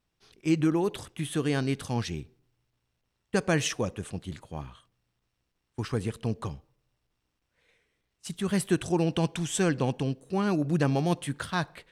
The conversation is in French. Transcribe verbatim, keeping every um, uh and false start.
et de l'autre, tu serais un étranger. Tu n'as pas le choix, te font-ils croire. Faut choisir ton camp. Si tu restes trop longtemps tout seul dans ton coin, au bout d'un moment tu craques,